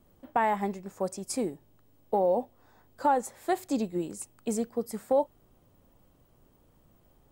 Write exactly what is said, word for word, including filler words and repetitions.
by one hundred forty-two, or cos fifty degrees is equal to four